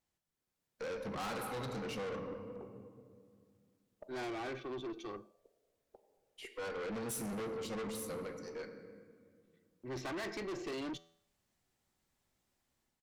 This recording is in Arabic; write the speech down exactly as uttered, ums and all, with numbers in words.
آه، تبقى عارف لغة الإشارة. لا ما عارفش لغة الإشارة. اشمعنى؟ مع إن بس إن لغة الإشارة مش بتستعملها كتير يعني. بنستعملها كتير بس هي مش